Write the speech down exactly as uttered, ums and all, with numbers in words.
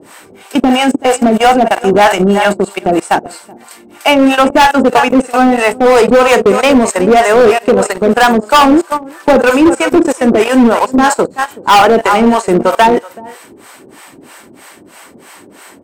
Y también se es mayor la cantidad de niños hospitalizados. En los datos de COVID diecinueve en el estado de Georgia tenemos el día de hoy que nos encontramos con cuatro mil ciento sesenta y uno nuevos casos. Ahora tenemos en total